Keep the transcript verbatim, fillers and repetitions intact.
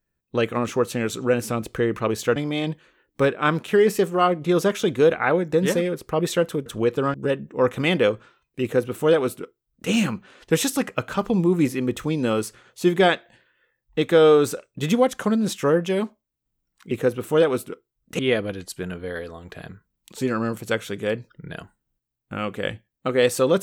like Arnold Schwarzenegger's Renaissance period, probably starting Man. But I'm curious if Raw Deal is actually good. I would then yeah. say it probably starts with with or Red or Commando, because before that was, damn, there's just like a couple movies in between those. So you've got, it goes, did you watch Conan the Destroyer, Joe? Because before that was... Yeah, but it's been a very long time. So you don't remember if it's actually good? No. Okay. Okay, so let's